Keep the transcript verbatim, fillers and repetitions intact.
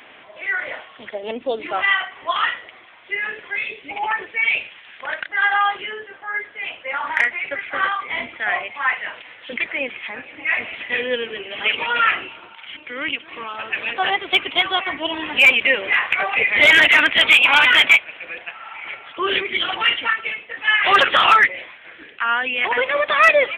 Okay, I'm gonna pull this off. You have one, two, three, four sinks. Let's not all use the first sink. They all have paper towel and soap by them. Look at the intensity. Screw you, frog. Oh, I have to take the tents off and put them in the... Yeah, you do. Okay. Then I come and touch it. You want to touch it? Oh, it's the heart. Oh, yeah. Oh, we know what the heart is.